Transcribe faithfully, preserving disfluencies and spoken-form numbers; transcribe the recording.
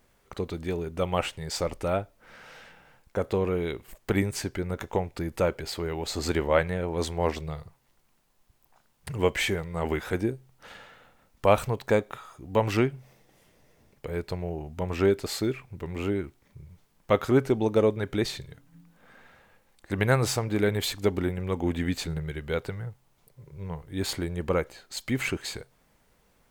кто-то делает домашние сорта, которые, в принципе, на каком-то этапе своего созревания, возможно, вообще на выходе, пахнут как бомжи. Поэтому бомжи — это сыр, бомжи покрыты благородной плесенью. Для меня, на самом деле, они всегда были немного удивительными ребятами. Ну, если не брать спившихся,